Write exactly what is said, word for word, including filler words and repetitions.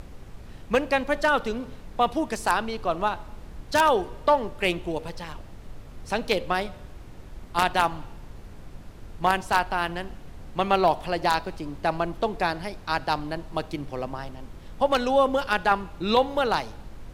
เหมือนกันพระเจ้าถึงมาพูดกับสามีก่อนว่าเจ้าต้องเกรงกลัวพระเจ้าสังเกตไหมอาดัมมารซาตานนั้นมันมาหลอกภรรยาก็จริงแต่มันต้องการให้อาดัมนั้นมากินผลไม้นั้นเพราะมันรู้ว่าเมื่ออาดัมล้มเมื่อไหร่